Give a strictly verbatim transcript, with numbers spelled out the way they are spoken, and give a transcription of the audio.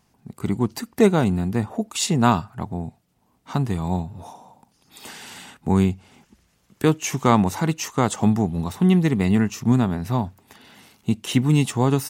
그리고 특대가 있는데 혹시나라고 한대요. 뭐 이 뼈 추가, 뭐 사리 추가, 전부 뭔가 손님들이 메뉴를 주문하면서 이 기분이 좋아졌